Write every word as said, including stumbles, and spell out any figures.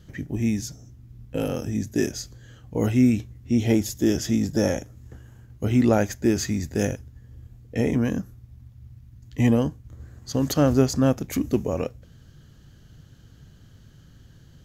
people he's uh, he's this, or he he hates this, he's that, or he likes this, he's that. Hey, man, you know, sometimes that's not the truth about it.